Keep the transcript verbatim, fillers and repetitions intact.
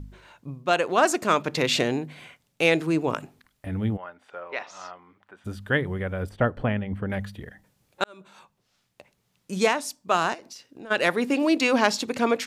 But it was a competition, and we won. And we won. So yes. um, this is great. We got to start planning for next year. Um, yes, but not everything we do has to become a